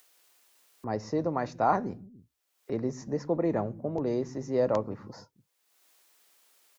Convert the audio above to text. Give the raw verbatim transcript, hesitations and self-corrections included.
Mais cedo ou mais tarde, eles descobrirão como ler esses hieróglifos.